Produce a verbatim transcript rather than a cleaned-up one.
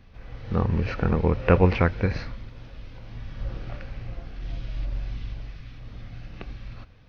Now I'm just gonna go double check this.